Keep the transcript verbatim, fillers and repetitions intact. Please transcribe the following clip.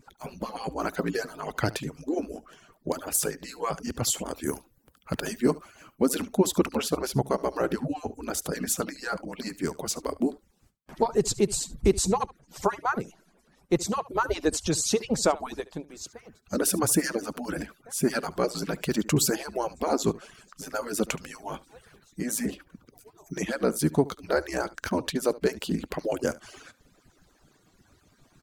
ambao wanakabiliana na wakati mgumu wanasaidiwa ipaswavyo. Hata hivyo, Waziri Mkuu Scott Morrison amesema kwamba mradi huo unastahili salia ulivyo kwa sababu well, it's it's it's not free money. It's not money that's just sitting somewhere that can be spent. Anasema si hela za bure, si hela ambazo zinaketi tu sehemu ambazo zinaweza tumiwa. Hizi ni hela ziko ndani ya akaunti za benki pamoja